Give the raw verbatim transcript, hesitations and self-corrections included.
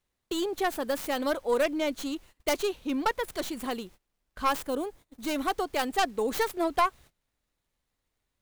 टीमच्या सदस्यांवर ओरडण्याची त्याची हिंमतच कशी झाली, खास करून जेव्हा तो त्यांचा दोषच नव्हता.